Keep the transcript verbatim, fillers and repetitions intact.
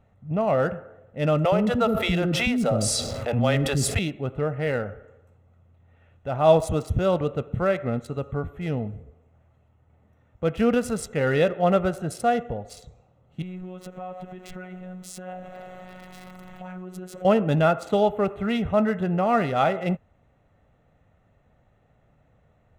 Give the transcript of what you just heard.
Nard, and anointed the feet of Jesus, and wiped his feet with her hair. The house was filled with the fragrance of the perfume. But Judas Iscariot, one of his disciples, he who was about to betray him, said, "Why was this ointment not sold for three hundred denarii and